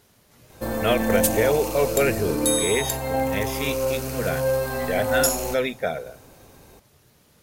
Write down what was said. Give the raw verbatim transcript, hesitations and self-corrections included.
No el prengueu al perjur, que és un neci ignorant, llana delicada.